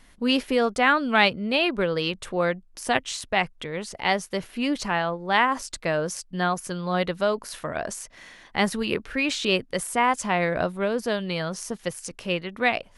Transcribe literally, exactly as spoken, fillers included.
We feel downright neighborly toward such specters as the futile last ghost Nelson Lloyd evokes for us, as we appreciate the satire of Rose O'Neill's sophisticated wraith.